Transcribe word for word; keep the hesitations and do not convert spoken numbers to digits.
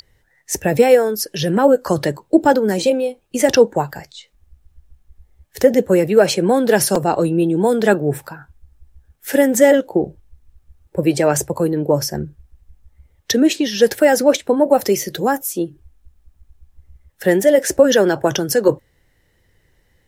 sprawiając, że mały kotek upadł na ziemię i zaczął płakać. Wtedy pojawiła się mądra sowa o imieniu Mądra Główka. Frędzelku, powiedziała spokojnym głosem, czy myślisz, że twoja złość pomogła w tej sytuacji? Frędzelek spojrzał na płaczącego